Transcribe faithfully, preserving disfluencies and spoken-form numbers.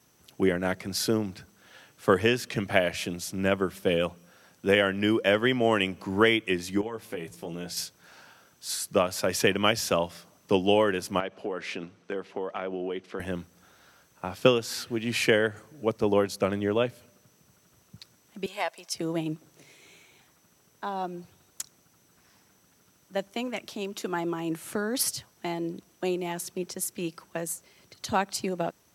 We are not consumed, for his compassions never fail. They are new every morning. Great is your faithfulness. Thus I say to myself, the Lord is my portion, therefore I will wait for him. Uh, Phyllis, would you share what the Lord's done in your life? I'd be happy to, Wayne. Um, the thing that came to my mind first when Wayne asked me to speak was to talk to you about